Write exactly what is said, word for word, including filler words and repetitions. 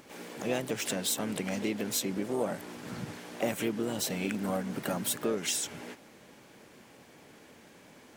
I understand something I didn't see before. Every blessing ignored becomes a curse.